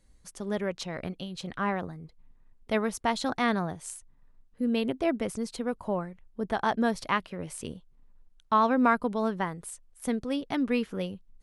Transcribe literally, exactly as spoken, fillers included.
to literature in ancient Ireland, there were special annalists who made it their business to record, with the utmost accuracy, all remarkable events, simply and briefly,